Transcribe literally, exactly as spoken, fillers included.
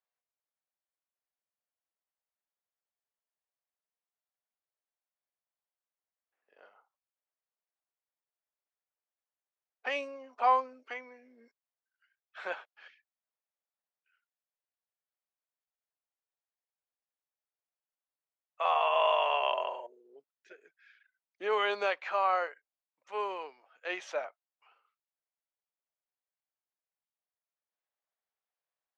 Yeah. Ping pong ping. Oh, you were in that car. Boom. ASAP.